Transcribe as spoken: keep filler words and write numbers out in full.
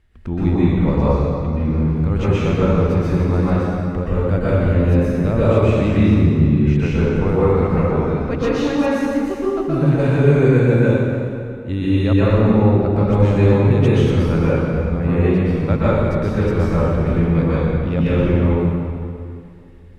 Твой глаз. Короче, когда хотите знать, как меняется, да, вообще жизнь, что же твой как работает. Почему я И я подумал о том, что я умею что сказать, но я не знаю, как теперь сказать, что я не могу. Я